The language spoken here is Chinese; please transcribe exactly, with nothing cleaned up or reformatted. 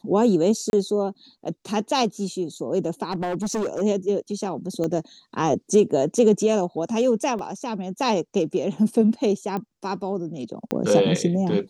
我还以为是说，呃，他再继续所谓的发包，不是有些就就像我们说的啊，这个这个接了活，他又再往下面再给别人分配下发包的那种，我想的是那样。对，